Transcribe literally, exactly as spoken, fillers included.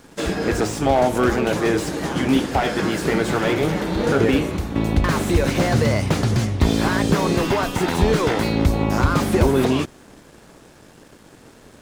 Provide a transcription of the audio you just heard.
It's a small version of his unique pipe that he's famous for making. The beat. I feel heavy. I don't know what to do. I feel really neat.